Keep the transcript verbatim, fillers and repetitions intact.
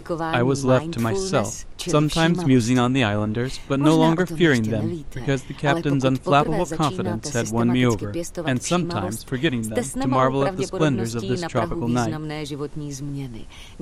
I was left to myself, sometimes musing on the islanders, but no longer fearing them, because the captain's unflappable confidence had won me over, and sometimes forgetting them to marvel at the splendors of this tropical night.